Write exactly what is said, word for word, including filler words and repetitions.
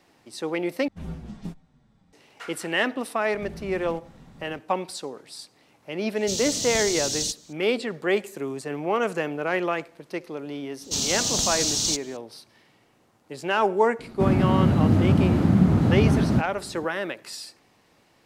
So when you think, it's an amplifier material and a pump source. And even in this area, there's major breakthroughs, and one of them that I like particularly is in the amplifier materials. There's now work going on on making lasers out of ceramics.